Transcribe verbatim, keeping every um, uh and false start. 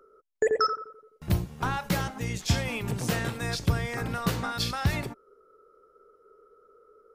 I've got these dreams and they're playing on my mind.